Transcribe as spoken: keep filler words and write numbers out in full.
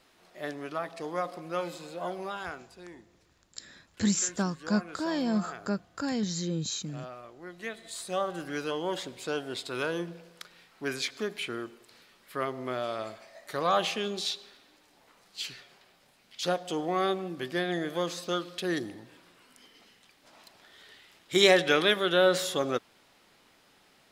And we'd like to welcome those online too. Пристал, какая, какая женщина. Uh, we'll get started with our worship service today with a scripture from uh, Colossians ch chapter one, beginning with verse thirteen. He has delivered us from the